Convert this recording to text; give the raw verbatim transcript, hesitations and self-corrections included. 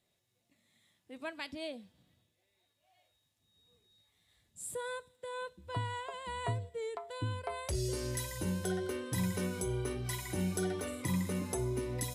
Pripun Pak De? Sabtu pandita